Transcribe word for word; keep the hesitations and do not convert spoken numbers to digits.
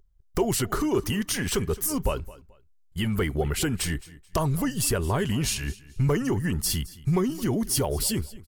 都是克敌制胜的资本。因为我们深知，当危险来临时，没有运气，没有侥幸，